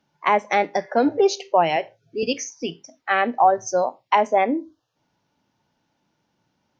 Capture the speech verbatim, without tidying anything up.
as an accomplished poet, lyricist, and also as an